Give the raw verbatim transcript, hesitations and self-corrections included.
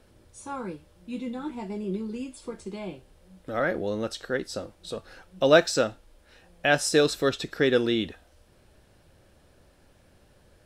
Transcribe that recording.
Sorry, you do not have any new leads for today. All right, well, then let's create some. So, Alexa, ask Salesforce to create a lead.